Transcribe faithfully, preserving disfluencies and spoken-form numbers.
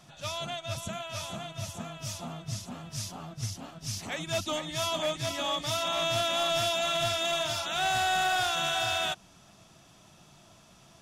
خیر دنیا و قیامت